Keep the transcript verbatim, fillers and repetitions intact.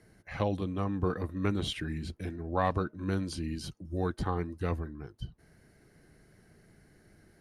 held a number of ministries in Robert Menzies' wartime government.